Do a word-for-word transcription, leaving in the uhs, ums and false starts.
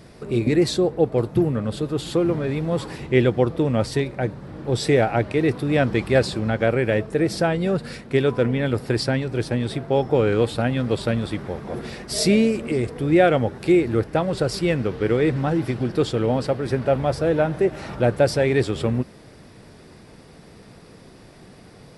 Egreso oportuno, nosotros solo medimos el oportuno, hace, a, o sea, aquel estudiante que hace una carrera de tres años, que lo termina en los tres años, tres años y poco, de dos años, dos años y poco. Si eh, estudiáramos que lo estamos haciendo, pero es más dificultoso, lo vamos a presentar más adelante, la tasa de egreso son muy